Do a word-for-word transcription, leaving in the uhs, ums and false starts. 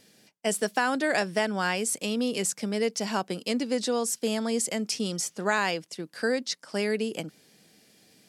As the founder of VenWise, Amy is committed to helping individuals, families, and teams thrive through courage, clarity, and